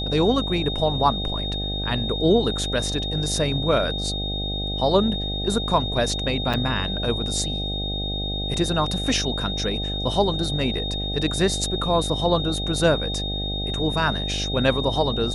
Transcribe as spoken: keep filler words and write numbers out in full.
They all agreed upon one point, and all expressed it in the same words. Holland is a conquest made by man over the sea. It is an artificial country. The Hollanders made it. It exists because the Hollanders preserve it. It will vanish whenever the Hollanders